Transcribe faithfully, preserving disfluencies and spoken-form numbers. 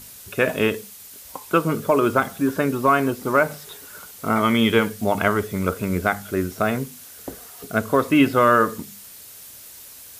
kit. It doesn't follow exactly the same design as the rest. Um, I mean, you don't want everything looking exactly the same. And of course these are